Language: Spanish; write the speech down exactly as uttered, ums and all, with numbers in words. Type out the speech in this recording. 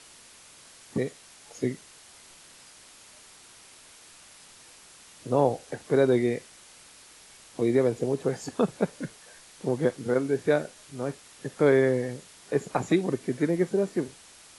Sí, sí. No, espérate que hoy día pensé mucho eso. Como que Real decía, no, es- esto es, es así porque tiene que ser así.